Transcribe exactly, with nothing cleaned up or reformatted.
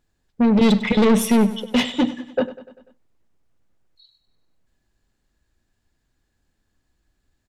Bir klasik.